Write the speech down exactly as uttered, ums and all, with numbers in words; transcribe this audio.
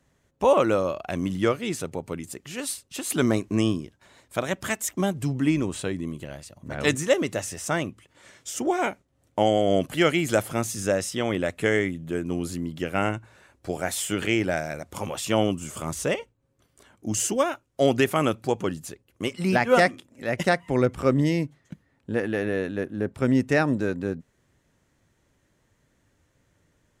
Pas, là, améliorer ce poids politique, juste, juste le maintenir. Il faudrait pratiquement doubler nos seuils d'immigration. Ben oui. Le dilemme est assez simple. Soit on priorise la francisation et l'accueil de nos immigrants pour assurer la, la promotion du français, ou soit on défend notre poids politique. Mais les la, deux... C A Q, la C A Q, pour le premier, le, le, le, le premier terme de... de...